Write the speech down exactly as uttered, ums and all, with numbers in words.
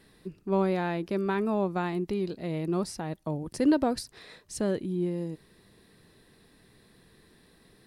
hvor jeg gennem mange år var en del af Northside og Tinderbox, sad i... Øh